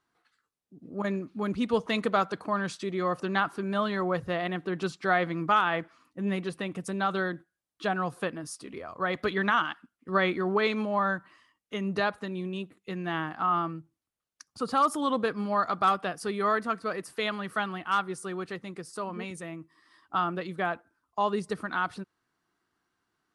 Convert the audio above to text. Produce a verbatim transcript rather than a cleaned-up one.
when when people think about the corner studio, or if they're not familiar with it, and if they're just driving by and they just think it's another general fitness studio, right? But you're not, right? You're way more in depth and unique in that. Um, so tell us a little bit more about that. So you already talked about it's family friendly, obviously, which I think is so amazing, um, that you've got all these different options.